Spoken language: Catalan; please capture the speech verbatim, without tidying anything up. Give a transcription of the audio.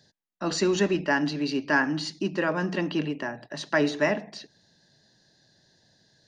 Els seus habitants i visitants hi troben tranquil·litat, espais verds.